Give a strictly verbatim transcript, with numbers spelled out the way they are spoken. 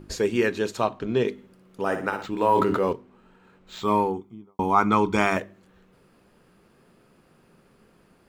Say he had just talked to Nick like not too long ago. So, you know, I know that